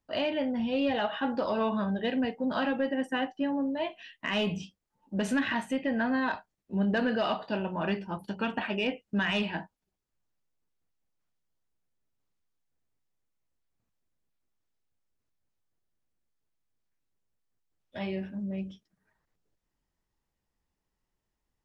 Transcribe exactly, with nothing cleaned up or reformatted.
وقال ان هي لو حد قراها من غير ما يكون قرا بضع ساعات في يوم ما عادي. بس انا حسيت ان انا مندمجة اكتر لما قريتها، افتكرت حاجات معاها. ايوه فهماكي.